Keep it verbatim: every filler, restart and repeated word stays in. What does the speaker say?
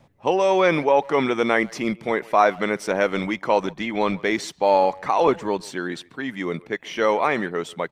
Hello and welcome to the nineteen point five Minutes of Heaven we call the D one Baseball College World Series preview and pick show. I am your host, Mike